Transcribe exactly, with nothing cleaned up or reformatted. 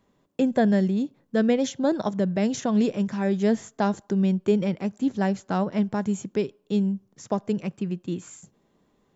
internally the management of the bank strongly encourages staff to maintain an active lifestyle and participate in sporting activities